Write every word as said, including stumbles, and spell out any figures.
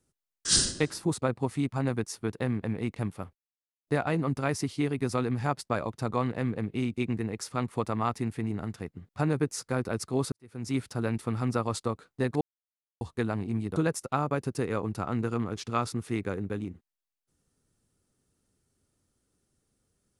Ex-Fußballprofi Panewitz wird M M A-Kämpfer. Der einunddreißigjährige soll im Herbst bei Octagon M M A gegen den Ex-Frankfurter Martin Fenin antreten. Panewitz galt als großes Defensivtalent von Hansa Rostock, der Durchbruch gelang ihm jedoch. Zuletzt arbeitete er unter anderem als Straßenfeger in Berlin.